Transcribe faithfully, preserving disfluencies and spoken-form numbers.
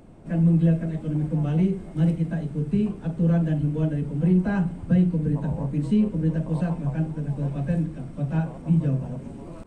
akan menggilarkan ekonomi kembali. Mari kita ikuti aturan dan himbauan dari pemerintah, baik pemerintah provinsi, pemerintah pusat, bahkan pemerintah kabupaten, kota di Jawa Barat.